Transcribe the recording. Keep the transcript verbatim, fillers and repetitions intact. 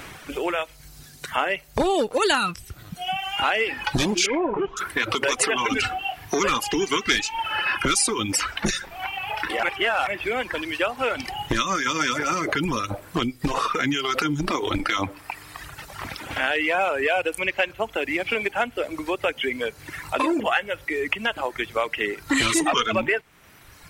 Das ist Olaf. Hi. Oh, Olaf. Hi. Mensch, ja, du bist zu laut. Olaf, du, wirklich. Hörst du uns? Ja, ja, kann ich hören. Könnt ihr mich auch hören? Ja, ja, ja, ja, können wir. Und noch einige Leute im Hintergrund, ja. Ja, ja, ja, das ist meine kleine Tochter. Die hat schon getanzt am Geburtstagsjingle. Also oh. Vor allem, dass es kindertauglich war, okay. Ja, super. Aber, aber wer,